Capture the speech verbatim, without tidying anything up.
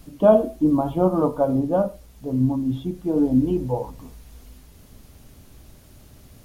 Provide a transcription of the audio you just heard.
Capital y mayor localidad del municipio de Nyborg.